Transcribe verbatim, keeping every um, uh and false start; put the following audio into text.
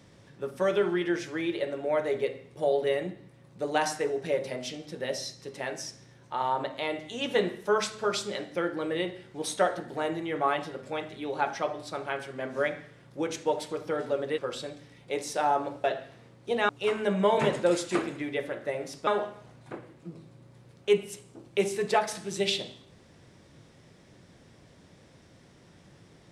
The further readers read and the more they get pulled in, the less they will pay attention to this, to tense. Um, and even first person and third limited will start to blend in your mind to the point that you will have trouble sometimes remembering which books were third limited person. It's, um, but, you know, in the moment, those two can do different things. But it's, it's the juxtaposition.